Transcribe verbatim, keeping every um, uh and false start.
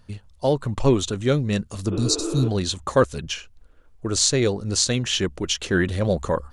all composed of young men of the best families of Carthage, were to sail in the same ship which carried Hamilcar.